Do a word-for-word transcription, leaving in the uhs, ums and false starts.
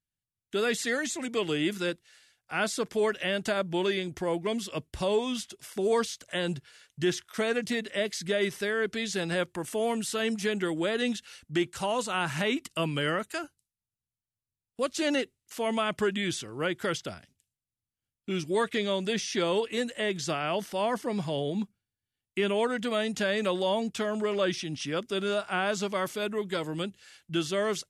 Do they seriously believe that I support anti-bullying programs, opposed forced and discredited ex-gay therapies, and have performed same-gender weddings because I hate America? What's in it for my producer, Ray Kirstein, who's working on this show in exile, far from home, in order to maintain a long-term relationship that in the eyes of our federal government deserves